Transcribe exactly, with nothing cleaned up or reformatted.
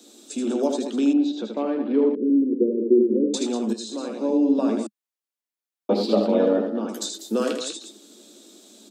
If you know what it means to find your dream, I've been waiting on this my whole life. I stuck there at night. Night.